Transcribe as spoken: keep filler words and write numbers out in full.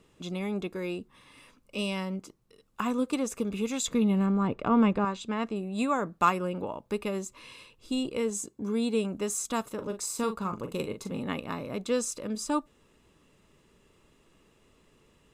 engineering degree. And I look at his computer screen and I'm like, oh my gosh, Matthew, you are bilingual, because he is reading this stuff that looks so complicated to me. And I, I, I just am so